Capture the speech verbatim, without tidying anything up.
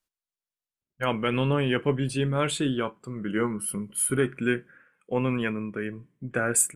Ya ben ona yapabileceğim her şeyi yaptım biliyor musun? Sürekli onun yanındayım. Ders